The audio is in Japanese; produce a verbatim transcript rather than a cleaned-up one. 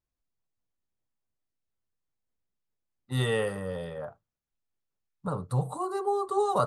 いやいやいやいや。まあ、どこでもドアは